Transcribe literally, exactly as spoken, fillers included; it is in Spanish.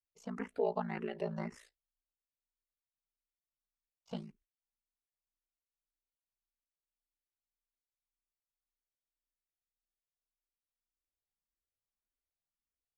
siempre estuvo con él, ¿entendés? Sí,